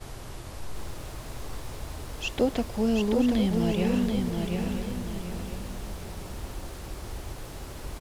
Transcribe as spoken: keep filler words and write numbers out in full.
Что такое лунные моря?